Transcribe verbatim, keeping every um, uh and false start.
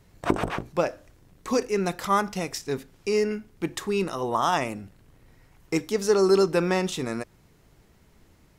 But put in the context of in between a line, it gives it a little dimension. And